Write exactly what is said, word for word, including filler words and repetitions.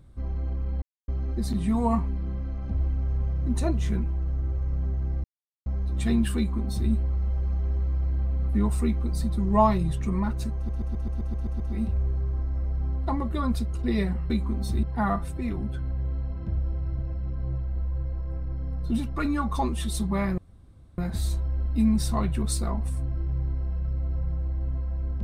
This is your intention to change frequency, for your frequency to rise dramatically. And we're going to clear frequency, our field. So just bring your conscious awareness inside yourself.